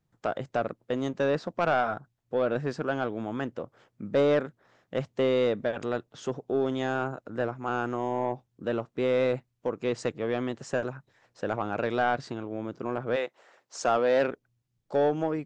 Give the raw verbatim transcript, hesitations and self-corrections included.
ta- estar pendiente de eso para poder decírselo en algún momento. Ver, este, ver la- sus uñas de las manos, de los pies, porque sé que obviamente se las, se las van a arreglar si en algún momento no las ve. Saber cómo y